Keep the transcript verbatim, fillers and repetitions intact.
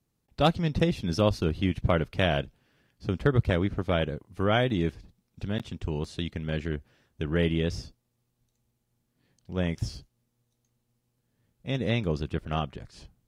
Documentation is also a huge part of C A D. So in TurboCAD we provide a variety of dimension tools so you can measure the radius, lengths, and angles of different objects.